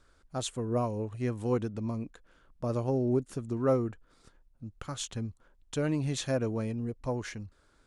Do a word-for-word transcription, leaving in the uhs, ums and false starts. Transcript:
As for Raoul, he avoided the monk by the whole width of the road, and passed him, turning his head away in repulsion.